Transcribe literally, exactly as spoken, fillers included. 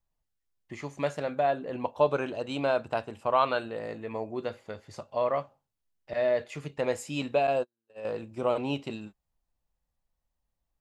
تشوف مثلا بقى المقابر القديمة بتاعت الفراعنة اللي اللي موجودة في في سقارة. آه، تشوف التماثيل بقى، الجرانيت